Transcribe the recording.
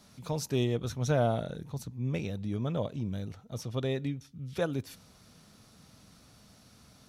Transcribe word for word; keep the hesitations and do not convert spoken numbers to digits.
konstig, vad ska man säga, konstigt medium ändå, e-mail. Alltså för det är, det är väldigt